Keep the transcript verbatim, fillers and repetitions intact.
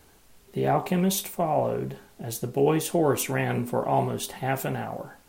The alchemist followed, as the boy's horse ran for almost half an hour.